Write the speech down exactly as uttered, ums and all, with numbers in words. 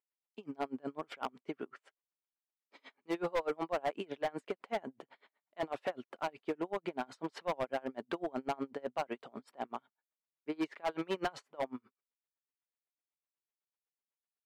innan den når fram till Ruth. Nu hör hon bara irländske Ted, en av fältarkeologerna, som svarar med dånande barytonstämma. Vi skall minnas dem.